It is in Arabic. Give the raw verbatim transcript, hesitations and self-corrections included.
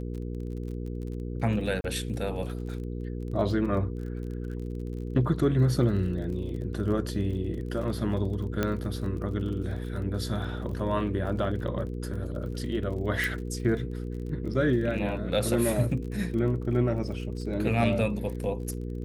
الحمد لله يا باشا، انت اخبارك؟ عظيم أوي. ممكن تقول لي مثلا، يعني انت دلوقتي انت مثلا مضغوط وكده، انت مثلا راجل في هندسة، وطبعا بيعدي عليك اوقات آه، تقيلة ووحشة كتير. زي يعني ما آه، للاسف. كلنا كلنا كلنا هذا الشخص يعني. كان ف عندنا ضغوطات.